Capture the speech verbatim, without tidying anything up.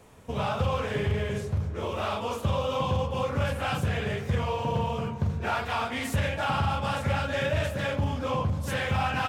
Jugadores, lo damos todo por nuestra selección. La camiseta más grande de este mundo se gana.